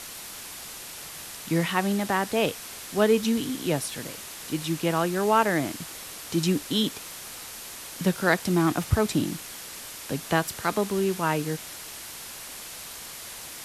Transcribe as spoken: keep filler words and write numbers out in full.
You're having a bad day. What did you eat yesterday? Did you get all your water in? Did you eat the correct amount of protein? Like, that's probably why you're